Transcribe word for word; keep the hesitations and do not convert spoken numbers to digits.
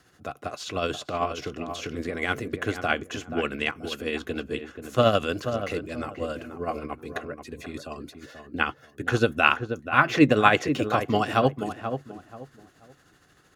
that, that slow start, struggling, struggling to get again. I think because they've just won and the atmosphere is going to be fervent, because I keep getting that word wrong and I've been corrected a few times. Now, because of that, actually the later kick-off might help.